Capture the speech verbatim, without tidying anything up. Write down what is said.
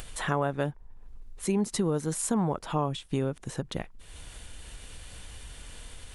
however, seems to us a somewhat harsh view of the subject.